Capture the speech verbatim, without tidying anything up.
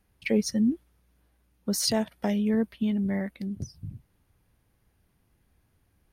Strassen was staffed by European Americans.